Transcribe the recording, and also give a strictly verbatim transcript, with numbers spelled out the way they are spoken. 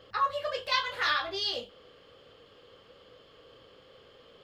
เอาพี่ก็ไปแก้ปัญหามาดิ